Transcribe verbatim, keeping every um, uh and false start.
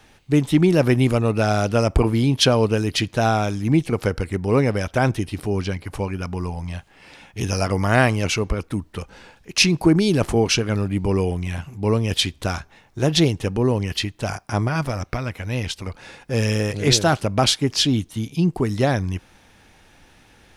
ventimila venivano da, dalla provincia o dalle città limitrofe, perché Bologna aveva tanti tifosi anche fuori da Bologna e dalla Romagna soprattutto. cinquemila forse erano di Bologna, Bologna città. La gente a Bologna città amava la pallacanestro, eh, è, è stata Basket City in quegli anni.